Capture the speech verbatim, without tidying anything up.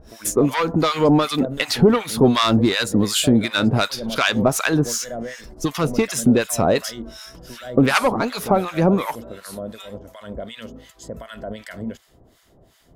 und wollten darüber mal so einen Enthüllungsroman, wie er es immer so schön genannt hat, schreiben, was alles so passiert ist in der Zeit. Und wir haben auch angefangen und wir haben auch